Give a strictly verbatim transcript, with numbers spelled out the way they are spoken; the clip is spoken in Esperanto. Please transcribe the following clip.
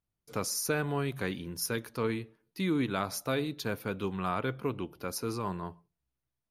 Estas semoj kaj insektoj, tiuj lastaj ĉefe dum la reprodukta sezono.